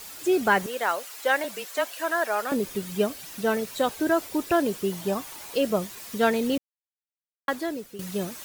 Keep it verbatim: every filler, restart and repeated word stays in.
ଯେ ବାଜିରାଓ ଜଣେ ବିଚକ୍ଷଣ ରଣନୀତିଜ୍ଞ, ଜଣେ ଚତୁର କୂଟନୀତିଜ୍ଞ ଏବଂ ଜଣେ ରାଜନୀତିଜ୍ଞ